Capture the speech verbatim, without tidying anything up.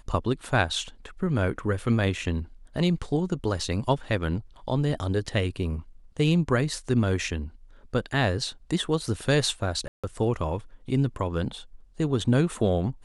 public fast to promote reformation and implore the blessing of heaven on their undertaking. They embraced the motion, but as this was the first fast ever thought of in the province, there was no form